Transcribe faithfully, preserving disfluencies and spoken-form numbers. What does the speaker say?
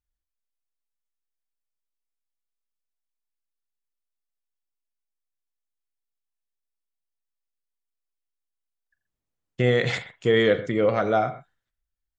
Qué, qué divertido, ojalá.